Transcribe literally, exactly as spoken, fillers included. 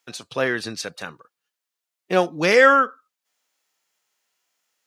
of players in September. You know, where